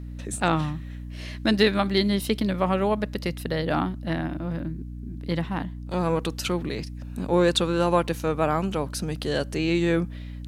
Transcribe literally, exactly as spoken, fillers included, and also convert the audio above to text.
Ja. Men du, man blir nyfiken nu. Vad har Robert betytt för dig då eh, i det här? Ja, han har varit otrolig. Och jag tror vi har varit det för varandra också mycket i att det är ju